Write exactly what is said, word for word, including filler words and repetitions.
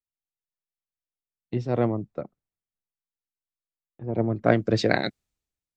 Y esa remontada, esa remontada impresionante.